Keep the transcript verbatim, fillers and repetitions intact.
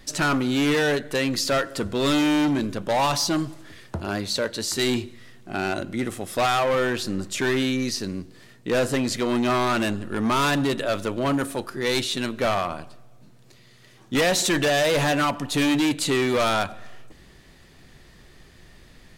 This time of year, things start to bloom and to blossom. Uh, you start to see uh, beautiful flowers and the trees and the other things going on, and reminded of the wonderful creation of God. Yesterday, I had an opportunity to uh,